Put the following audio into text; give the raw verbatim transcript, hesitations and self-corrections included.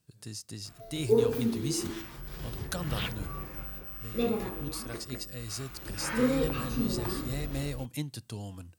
Het is, het is tegen jouw intuïtie. Want hoe kan dat nu? Ik moet straks X, Y, Z presteren en nu zeg jij mij om in te tomen.